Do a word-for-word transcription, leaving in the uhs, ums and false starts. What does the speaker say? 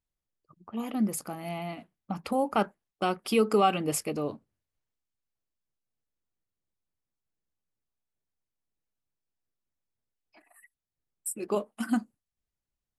どのくらいあるんですかね。まあ、遠かった記憶はあるんですけど、すごい。